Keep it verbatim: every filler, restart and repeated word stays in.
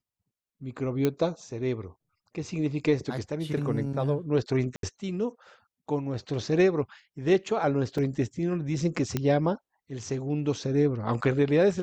microbiota cerebro. ¿Qué significa esto? Que están interconectados nuestro intestino con nuestro cerebro. Y de hecho, a nuestro intestino le dicen que se llama el segundo cerebro, aunque en realidad es